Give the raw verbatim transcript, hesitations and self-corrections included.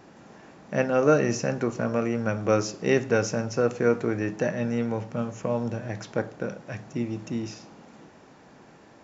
an alert is sent to family members if the sensors fail to detect any movement from the expected activities